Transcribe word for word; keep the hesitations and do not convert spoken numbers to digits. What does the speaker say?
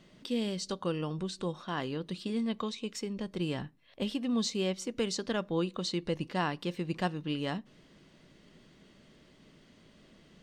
και στο Κολόμπους του Οχάιο το χίλια εννιακόσια εξήντα τρία. Έχει δημοσιεύσει περισσότερα από είκοσι παιδικά και εφηβικά βιβλία